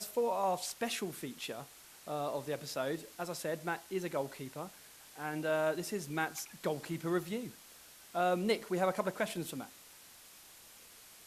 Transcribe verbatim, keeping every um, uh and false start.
For our special feature uh, of the episode, as I said, Matt is a goalkeeper, and uh, this is Matt's goalkeeper review. Um, Nick, we have a couple of questions for Matt.